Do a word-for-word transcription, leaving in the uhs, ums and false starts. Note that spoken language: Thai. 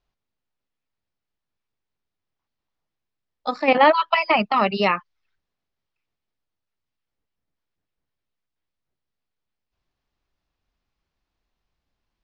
โอเคแล้วเราไปไหนต่อดีอ่ะ